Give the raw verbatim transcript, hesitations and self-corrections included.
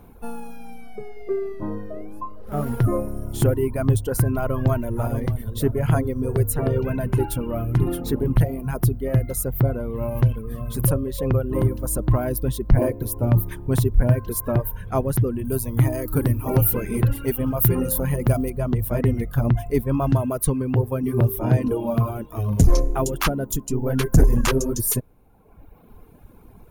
Um, Shorty got me stressing, I don't wanna lie. She been hanging me with time when I glitch around. She been playing hard to get us a federal. She told me she ain't gonna leave, was surprised when she packed the stuff. When she packed the stuff, I was slowly losing hair, couldn't hold for it. Even my feelings for her got me, got me fighting to come. Even my mama told me move on, you gon' find the one. Um, I was trying to treat you well, you couldn't do the same.